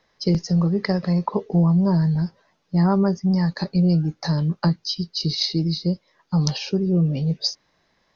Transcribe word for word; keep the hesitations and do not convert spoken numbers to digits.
keretse ngo bigaragaye ko uwo mwana yaba amaze imyaka irenga itanu acikishirije amashuri y'ubumenyi gusa